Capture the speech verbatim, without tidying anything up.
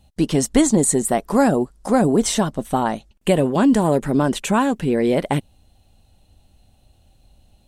Because businesses that grow, grow with Shopify. Get a one dollar per month trial period at